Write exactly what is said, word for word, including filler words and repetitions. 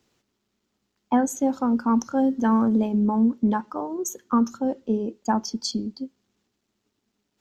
Elle se rencontre dans les monts Knuckles entre et d'altitude.